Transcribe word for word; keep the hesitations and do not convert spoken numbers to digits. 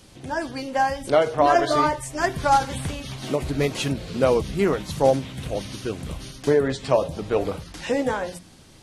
No windows, no privacy, no lights, no privacy. Not to mention no appearance from Todd the Builder. Where is Todd the Builder? Who knows?